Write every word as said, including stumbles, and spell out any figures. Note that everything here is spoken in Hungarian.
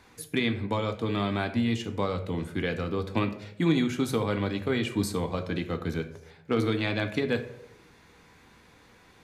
Szprém, Balatonalmádi és Balatonfüred ad otthont június huszonharmadika és huszonhatodika között. Rozgonyi Ádám kérdett,